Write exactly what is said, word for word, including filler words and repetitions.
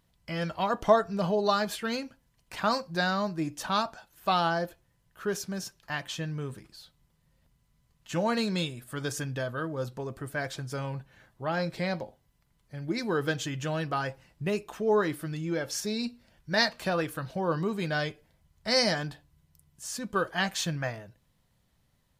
And our part in the whole live stream, count down the top five Christmas action movies. Joining me for this endeavor was Bulletproof Action's own Ryan Campbell. And we were eventually joined by Nate Quarry from the U F C, Matt Kelly from Horror Movie Night, and Super Action Man.